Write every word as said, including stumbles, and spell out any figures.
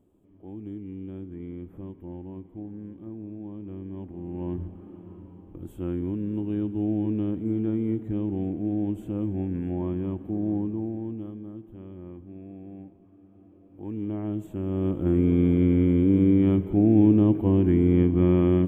قل الذي فطركم أول مرة فسينغضون إليك رؤوسهم ويقولون متاه قل عسى أن يكون قريبا.